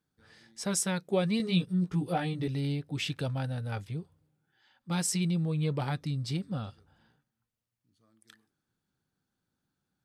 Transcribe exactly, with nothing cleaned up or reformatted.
sasa kwa nini mtu aendelee kushikamana navyo? Basi ni mwenye bahati njema